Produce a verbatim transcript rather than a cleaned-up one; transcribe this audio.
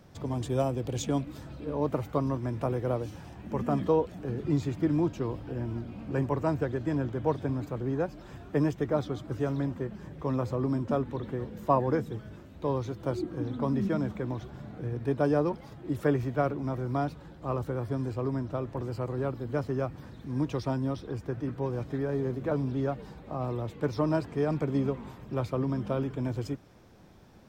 como ansiedad, depresión eh, o trastornos mentales graves. Por tanto, eh, insistir mucho en la importancia que tiene el deporte en nuestras vidas, en este caso especialmente con la salud mental, porque favorece todas estas eh, condiciones que hemos eh, detallado, y felicitar una vez más a la Federación de Salud Mental por desarrollar desde hace ya muchos años este tipo de actividad y dedicar un día a las personas que han perdido la salud mental y que necesitan.